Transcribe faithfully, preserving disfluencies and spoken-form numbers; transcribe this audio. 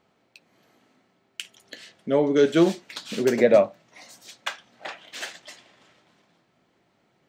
You know what we're going to do? We're going to get a